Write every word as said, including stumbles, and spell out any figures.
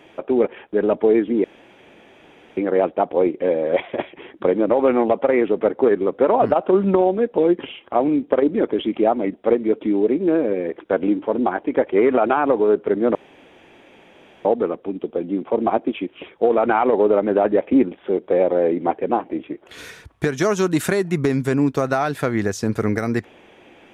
della poesia. In realtà poi eh, il premio Nobel non l'ha preso per quello, però ha dato il nome poi a un premio che si chiama il premio Turing eh, per l'informatica, che è l'analogo del premio Nobel appunto per gli informatici, o l'analogo della medaglia Fields per i matematici. Pier Giorgio Di Freddi, benvenuto ad Alphaville, è sempre un grande